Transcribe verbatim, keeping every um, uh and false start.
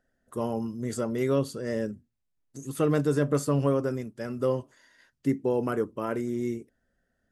con mis amigos. Eh, usualmente siempre son juegos de Nintendo, tipo Mario Party,